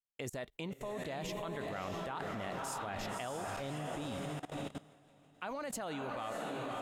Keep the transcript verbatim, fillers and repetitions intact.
is at info-underground dot net slash L N B. I want to tell you about